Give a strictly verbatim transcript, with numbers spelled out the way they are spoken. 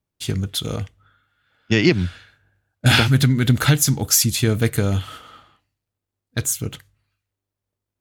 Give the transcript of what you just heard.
hier mit äh, ja eben äh, mit dem mit dem Calciumoxid hier weggeätzt wird.